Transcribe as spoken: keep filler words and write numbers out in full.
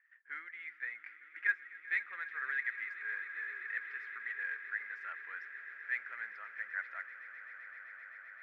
Who do you think, because Ben Clemens wrote a really good piece, the, the impetus for me to bring this up was Ben Clemens on Fangraphs dot com.